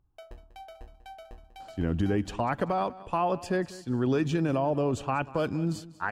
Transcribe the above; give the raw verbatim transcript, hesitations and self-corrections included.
You know, do they talk about politics and religion and all those hot buttons? I,